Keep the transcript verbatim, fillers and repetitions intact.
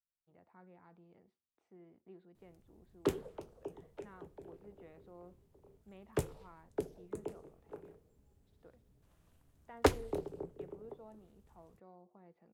你的 target audience 是例如说建筑是我，那我是觉得说 Meta 的话的确是有 potential， 对，但是也不是说你一投就会成